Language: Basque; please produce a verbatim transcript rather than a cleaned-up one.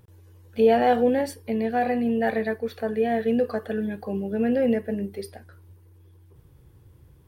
Egia da egunez enegarren indar erakustaldia egin du Kataluniako mugimendu independentistak.